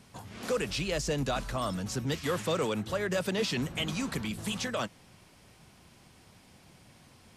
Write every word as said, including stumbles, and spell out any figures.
Go to G S N dot com and submit your photo in player definition, and you could be featured on